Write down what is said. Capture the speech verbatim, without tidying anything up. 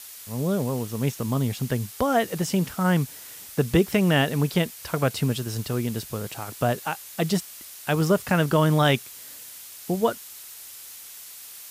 well, it was a waste of money or something. But at the same time, the big thing that, and we can't talk about too much of this until we get into spoiler talk, but I, I just, I was left kind of going like, well, what,